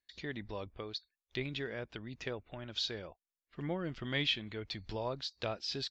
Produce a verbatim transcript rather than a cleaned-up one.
Security blog post, Danger at the Retail Point of Sale. For more information, go to blogs dot cisco